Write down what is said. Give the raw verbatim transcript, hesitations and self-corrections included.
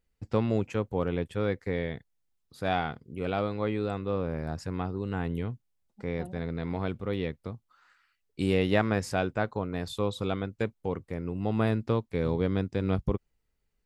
Esto mucho por el hecho de que, o sea, yo la vengo ayudando desde hace más de un año que Ok. tenemos el proyecto y ella me salta con eso solamente porque en un momento que obviamente no es por